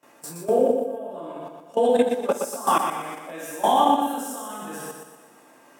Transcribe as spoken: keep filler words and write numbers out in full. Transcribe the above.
There's no problem holding to a sign as long as the sign does